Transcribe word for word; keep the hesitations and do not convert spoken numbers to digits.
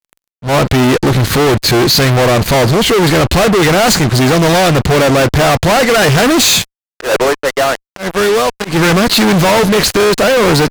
might be looking forward to seeing what unfolds. I'm not sure if he's going to play, but we can ask him because he's on the line, the Port Adelaide Power Play. G'day, Hamish. G'day, boys. How you going? Very well, thank you very much. Are you involved next Thursday, or is it